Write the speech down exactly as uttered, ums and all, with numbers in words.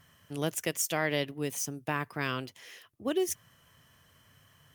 Let's get started with some background. What is